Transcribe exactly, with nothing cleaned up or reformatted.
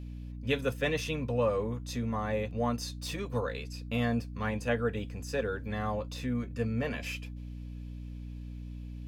give the finishing blow to my once too great, and my integrity considered, now too diminished